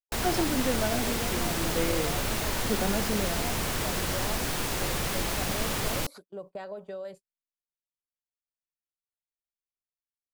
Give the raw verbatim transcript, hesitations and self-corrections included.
하신 분들만 하실 수 있는데 대단하시네요. Lo que hago yo es